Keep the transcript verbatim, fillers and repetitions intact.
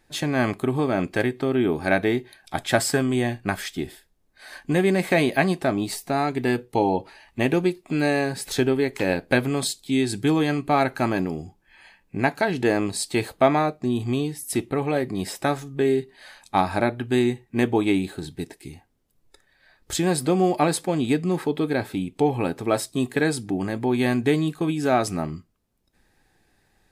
v označeném kruhovém teritoriu hrady a časem je navštiv. Nevynechají ani ta místa, kde po nedobytné středověké pevnosti zbylo jen pár kamenů. Na každém z těch památných míst si prohlédní stavby a hradby nebo jejich zbytky. Přines domů alespoň jednu fotografii, pohled, vlastní kresbu nebo jen deníkový záznam.